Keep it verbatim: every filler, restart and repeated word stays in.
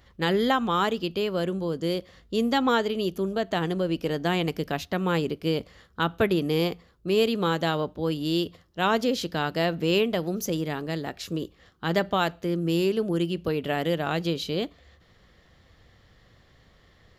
நல்லா மாறிக்கிட்டே வரும்போது இந்த மாதிரி நீ துன்பத்தை அனுபவிக்கிறது தான் எனக்கு கஷ்டமாக இருக்குது அப்படின்னு மேரி மாதாவை போய் ராஜேஷுக்காக வேண்டவும் செய்கிறாங்க லக்ஷ்மி. அதை பார்த்து மேலும் உருகி போயிடுறாரு ராஜேஷ்.